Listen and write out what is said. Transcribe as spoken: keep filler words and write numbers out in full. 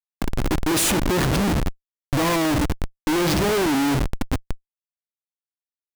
je me suis perdu dans les jeunes